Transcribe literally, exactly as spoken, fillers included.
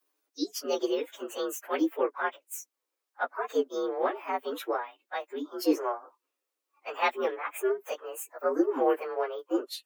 Each negative contains twenty-four pockets, a pocket being one half inch wide by three inches long, and having a maximum thickness of a little more than one eighth inch.